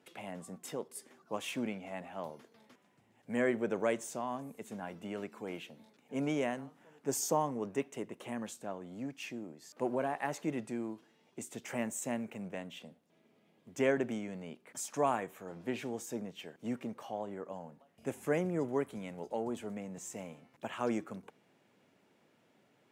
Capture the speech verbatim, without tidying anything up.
pans and tilts while shooting handheld. Married with the right song, it's an ideal equation. In the end, the song will dictate the camera style you choose. But what I ask you to do is to transcend convention. Dare to be unique. Strive for a visual signature you can call your own. The frame you're working in will always remain the same, but how you compose